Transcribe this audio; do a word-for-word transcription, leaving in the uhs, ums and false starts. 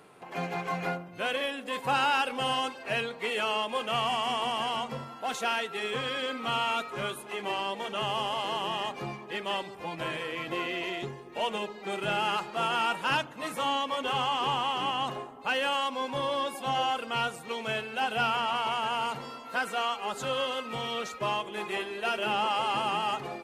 Verildi ferman el kıyamına, başaydı ümmet öz imamına. İmam Hümeyni oluptur rehber hak nizamına. Peyamımız var mazlum ellere, kaza açılmış bağlı dillere.